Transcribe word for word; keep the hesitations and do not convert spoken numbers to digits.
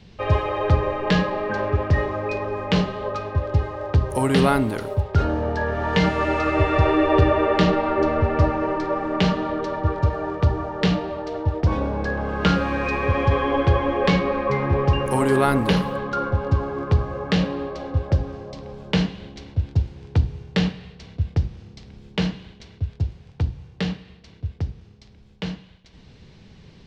Audioander. Audioander.